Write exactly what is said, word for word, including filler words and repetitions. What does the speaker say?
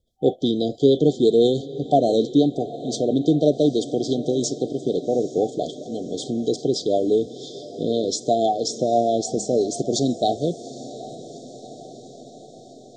opina que prefiere parar el tiempo y solamente un treinta y dos por ciento dice que prefiere correr como Flash. Bueno, no es un despreciable eh, esta, esta, esta, esta, este porcentaje.